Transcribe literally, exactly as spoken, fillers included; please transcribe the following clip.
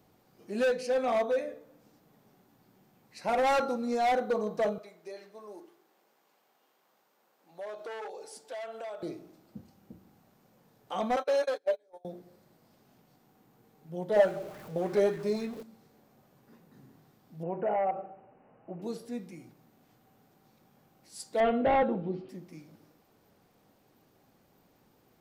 election হবে সারা দুনিয়ার গণতান্ত্রিক দেশগুলোর মতো স্ট্যান্ডার্ডে আমাদের এখানেও ভোটার ভোটের দিন ভোটার উপস্থিতি স্ট্যান্ডার্ড উপস্থিতি